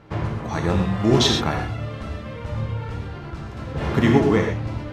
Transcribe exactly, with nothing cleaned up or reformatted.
과연 무엇일까요? 그리고 왜